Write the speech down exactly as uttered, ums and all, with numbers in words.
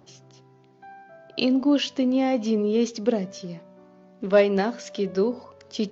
Ингуш ты не один, есть братья. Войнахский дух,